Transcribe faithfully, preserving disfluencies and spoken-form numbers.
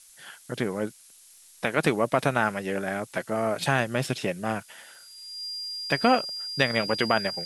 ก็ถือว่าแต่ก็ถือว่าพัฒนามาเยอะแล้วแต่ก็ใช่ไม่เสถียรมากแต่ก็อย่างอย่างปัจจุบันเนี่ยผม